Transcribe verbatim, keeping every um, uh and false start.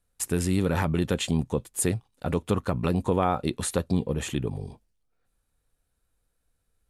Anestezii v rehabilitačním kotci a doktorka Blenková i ostatní odešli domů.